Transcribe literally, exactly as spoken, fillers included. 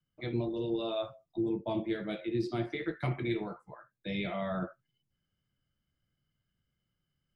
give them a little, uh, a little bump here, but it is my favorite company to work for. They are